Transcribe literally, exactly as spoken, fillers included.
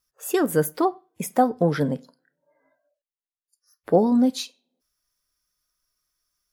сел за стол и стал ужинать. В полночь